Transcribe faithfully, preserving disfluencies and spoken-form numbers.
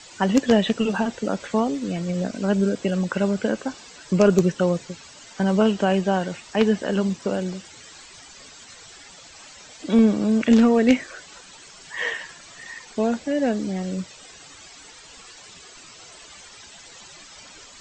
على فكرة شكله حتى الأطفال يعني لغاية دلوقتي لما الكهرباء تقطع برضه بيصوتوا. أنا برضه عايزة أعرف، عايزة أسألهم السؤال ده. م- م، اللي هو ليه. هو فعلا يعني.